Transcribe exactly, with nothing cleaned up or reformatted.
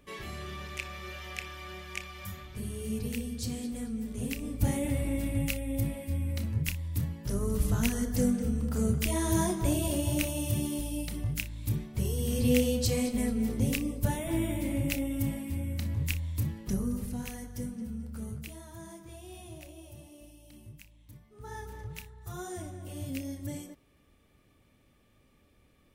तेरे जन्मदिन पर तोहफा तुमको क्या दे, तेरे जन्मदिन पर तोहफा तुमको क्या दे, वक्त और इल्म।